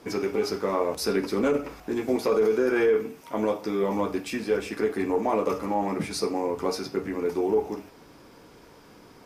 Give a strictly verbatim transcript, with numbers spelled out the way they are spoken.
de presă ca selecționer. Din punctul ăsta de vedere am luat, am luat decizia și cred că e normală dacă nu am reușit să mă clasez pe primele două locuri.